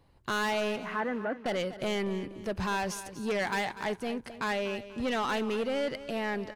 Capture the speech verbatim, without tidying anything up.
I hadn't looked at it in the past year. I, I think I, you know, I made it and